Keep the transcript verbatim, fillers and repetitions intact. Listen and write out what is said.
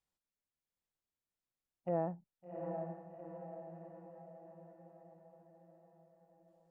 Ja.